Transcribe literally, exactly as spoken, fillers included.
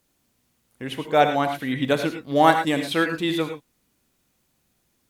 Here's what God wants for you. He doesn't want the uncertainties of